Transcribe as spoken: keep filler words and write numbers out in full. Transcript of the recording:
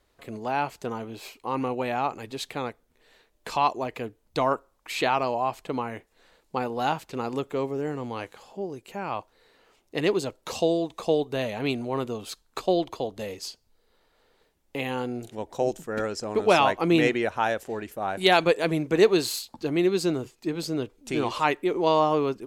and left, and I was on my way out, and I just kind of caught like a dark shadow off to my my left, and I look over there, and I'm like, holy cow. And it was a cold, cold day. I mean, one of those cold, cold days. And well, cold for Arizona. But, well, like I mean, maybe a high of forty-five. Yeah, but I mean, but it was. I mean, it was in the. It was in the. Teens. You know, high. It, well, it was